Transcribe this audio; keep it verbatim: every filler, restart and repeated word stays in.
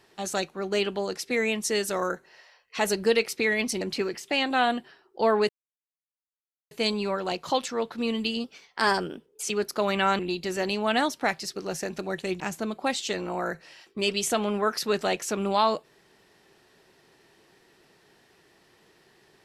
as like relatable experiences or has a good experience in them to expand on, or with within your like cultural community, um, see what's going on. Does anyone else practice with less anthem work? They ask them a question, or maybe someone works with like some Nualu